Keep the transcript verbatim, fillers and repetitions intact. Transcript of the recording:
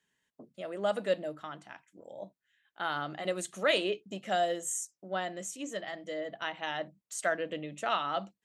you know, we love a good no contact rule. Um, and it was great because when the season ended, I had started a new job